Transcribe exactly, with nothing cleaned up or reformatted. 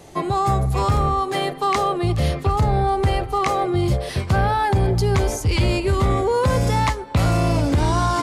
More for me, for me, for me, for me. I want to see you.